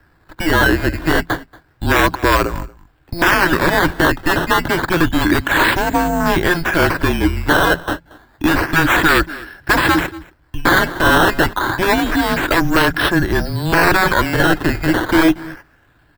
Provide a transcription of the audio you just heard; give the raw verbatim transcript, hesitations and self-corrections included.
Rising six, rock bottom. Wow, it looks like this match is going to be extremely interesting, that is for sure. This is by far the craziest election in modern American history.